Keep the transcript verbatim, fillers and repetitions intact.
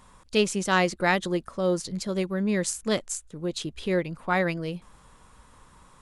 Stacy's eyes gradually closed until they were mere slits through which he peered inquiringly.